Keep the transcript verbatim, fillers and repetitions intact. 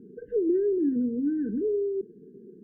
ก็ทำได้นะน้องว่าไม่